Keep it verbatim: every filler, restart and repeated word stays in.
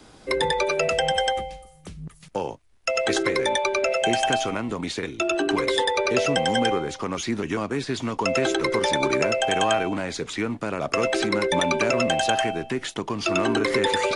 Oh. Esperen. Está sonando mi cel. Pues, es un número desconocido. Yo a veces no contesto por seguridad, pero haré una excepción para la próxima. Mandar un mensaje de texto con su nombre. Jejeje.